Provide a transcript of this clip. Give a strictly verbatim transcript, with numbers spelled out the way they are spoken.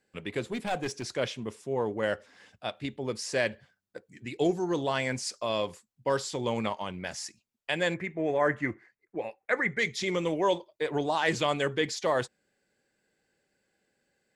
Because we've had this discussion before where uh, people have said the over-reliance of Barcelona on Messi. And then people will argue, well, every big team in the world, it relies on their big stars.